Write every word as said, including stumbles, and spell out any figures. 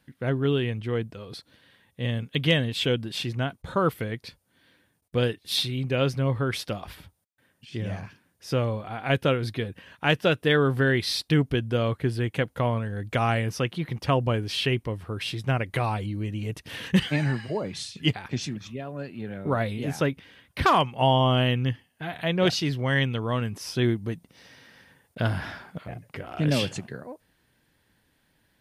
I really enjoyed those. And again, it showed that she's not perfect, but she does know her stuff. You yeah. know? So I, I thought it was good. I thought they were very stupid, though, because they kept calling her a guy. And it's like, you can tell by the shape of her, she's not a guy, you idiot. And her voice. Yeah. Because she was yelling, you know. Right. Yeah. It's like, come on. I, I know yeah. she's wearing the Ronin suit, but, uh, oh, gosh. You know it's a girl.